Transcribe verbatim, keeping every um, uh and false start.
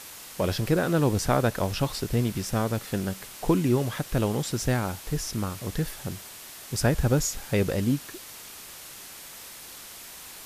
وعلشان كده انا لو بساعدك او شخص تاني بيساعدك في انك كل يوم حتى لو نص ساعة تسمع وتفهم، وساعتها بس هيبقى ليك